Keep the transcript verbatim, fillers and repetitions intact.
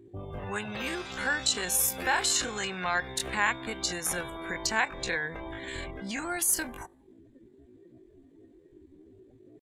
When you purchase specially marked packages of Protector, you are supporting